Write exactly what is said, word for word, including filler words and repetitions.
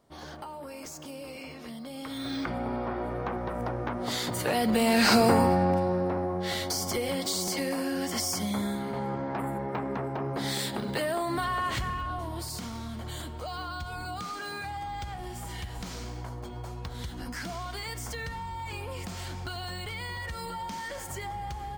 Always giving in. Threadbare hope stitched to the sin. Build my house on borrowed rest. I called it strength, but it was death.